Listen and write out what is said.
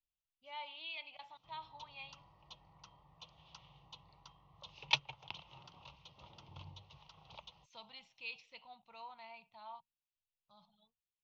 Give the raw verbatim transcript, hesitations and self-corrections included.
E aí, a ligação tá ruim, hein? Sobre o skate que você comprou, né, e tal. Aham.